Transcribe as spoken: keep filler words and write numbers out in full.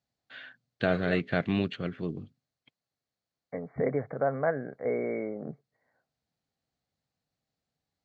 Te vas a dedicar mucho al fútbol. ¿En serio está tan mal? Eh,